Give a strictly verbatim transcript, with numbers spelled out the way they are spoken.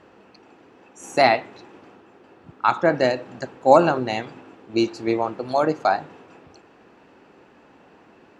set. After that, the column name which we want to modify.